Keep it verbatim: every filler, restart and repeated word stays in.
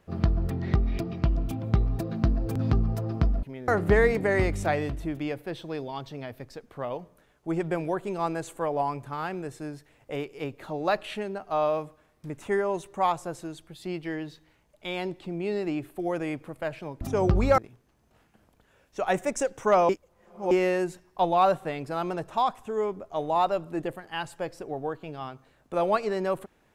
We are very, very excited to be officially launching iFixit Pro. We have been working on this for a long time. This is a, a collection of materials, processes, procedures, and community for the professional. So we are. So iFixit Pro is a lot of things, and I'm going to talk through a lot of the different aspects that we're working on. But I want you to know.